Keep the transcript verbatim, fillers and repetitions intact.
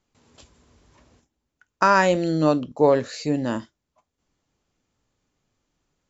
I'm not Golf Hunnah.